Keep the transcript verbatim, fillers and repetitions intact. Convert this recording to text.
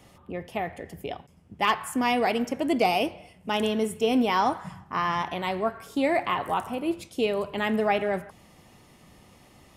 your character to feel. That's my writing tip of the day. My name is Danielle, uh, and I work here at Wattpad H Q, and I'm the writer of